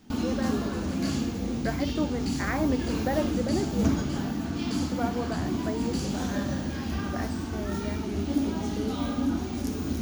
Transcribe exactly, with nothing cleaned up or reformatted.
هي بقى راحته من عامل من بلد لبلد يروح بقى هو بقى كويس وبقى مبقاش يعمل